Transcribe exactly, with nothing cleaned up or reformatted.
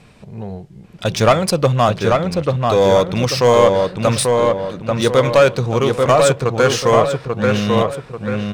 Ну, а чи реально це догнати? Чи реально це догнати? То, реально тому, це що, тому, що, там, що, там, я пам'ятаю, ти говорив фразу про те, що, про те, що